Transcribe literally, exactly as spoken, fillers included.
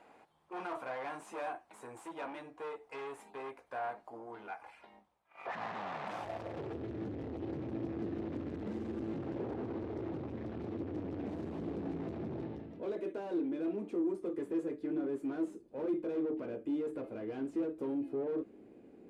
Una fragancia sencillamente espectacular. Hola, ¿qué tal? Me da mucho gusto que estés aquí una vez más. Hoy traigo para ti esta fragancia Tom Ford